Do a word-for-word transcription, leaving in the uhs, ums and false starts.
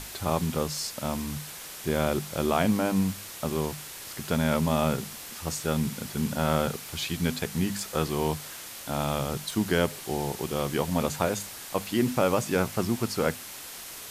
haben, dass ähm, der Lineman, also es gibt dann ja immer, du hast ja den, äh, verschiedene Techniques, also äh, Two-Gap o- oder wie auch immer das heißt. Auf jeden Fall, was ich ja versuche zu er-